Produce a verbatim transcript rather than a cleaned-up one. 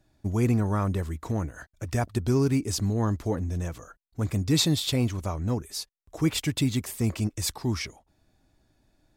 Waiting around every corner, adaptability is more important than ever. When conditions change without notice, quick strategic thinking is crucial.